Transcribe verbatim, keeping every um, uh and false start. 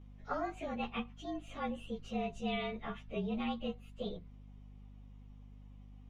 Also the acting Solicitor General of the United States.